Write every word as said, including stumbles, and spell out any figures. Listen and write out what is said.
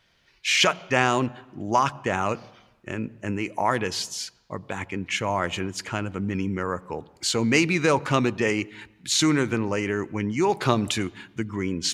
shut down, locked out, and, and the artists are back in charge, and it's kind of a mini miracle. So maybe there'll come a day sooner than later when you'll come to the green